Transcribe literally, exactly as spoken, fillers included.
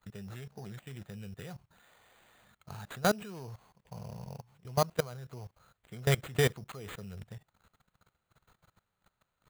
된 지 꼭 일주일이 됐는데요. 아, 지난주 어, 요맘때만 해도 굉장히 기대에 부풀어 있었는데